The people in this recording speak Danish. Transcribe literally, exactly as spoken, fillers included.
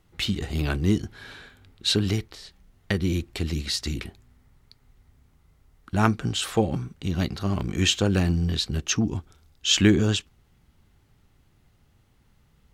Pia hænger ned, så let, at det ikke kan ligge stille. Lampens form erindrer om Østerlandenes natur, slørets